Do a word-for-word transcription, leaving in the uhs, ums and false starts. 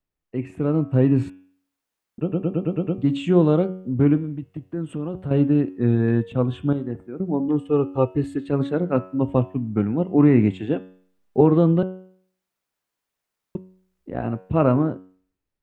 Ekstradan taydı geçici olarak bölümüm bittikten sonra taydı e, çalışmayı hedefliyorum. Ondan sonra K P S S çalışarak aklımda farklı bir bölüm var. Oraya geçeceğim. Oradan da yani paramı